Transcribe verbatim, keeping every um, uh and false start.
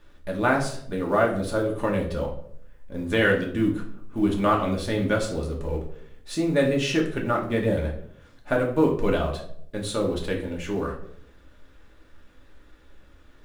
At last they arrived in sight of Corneto, and there the Duke, who was not on the same vessel as the Pope, seeing that his ship could not get in, had a boat put out, and so was taken ashore.